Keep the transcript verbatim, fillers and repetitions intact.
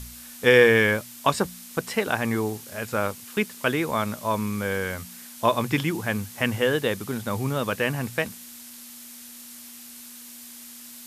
Øh, og så fortæller han jo altså frit fra leveren om, øh, om det liv, han, han havde der i begyndelsen af århundredet, hvordan han fandt